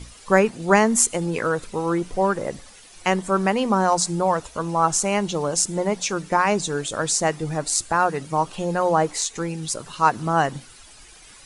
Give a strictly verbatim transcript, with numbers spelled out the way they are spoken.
Great rents in the earth were reported, and for many miles north from Los Angeles, miniature geysers are said to have spouted volcano-like streams of hot mud.